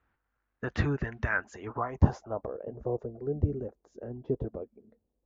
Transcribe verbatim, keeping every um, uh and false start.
The two then dance a riotous number involving Lindy lifts and jitterbugging.